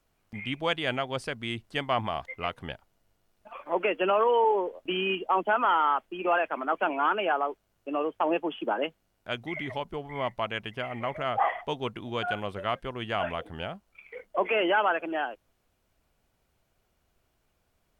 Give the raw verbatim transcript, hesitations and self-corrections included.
ဒီပွဲတည်းကနောက်ကဆက်ပြီးကျင်းပမှာလားခင်ဗျဟုတ်ကဲ့ကျွန်တော်တို့ဒီအောင်ချမ်းမှာပြီးသွားတဲ့အခါမှာနောက်ထပ်၅နေရာလောက်ကျွန်တော်တို့ဆောင်ရွက်ဖို့ရှိပါတယ်အခုဒီဟောပြောပွဲမှာပါတဲ့တခြားနောက်ထပ်ပုံကိုတူကကျွန်တော်စကားပြောလို့ရမလားခင်ဗျဟုတ်ကဲ့ရပါတယ်ခင်ဗျ